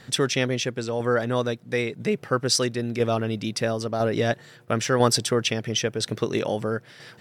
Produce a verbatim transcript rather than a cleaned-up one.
Tour Championship is over. I know that they, they purposely didn't give out any details about it yet, but I'm sure once the Tour Championship is completely over,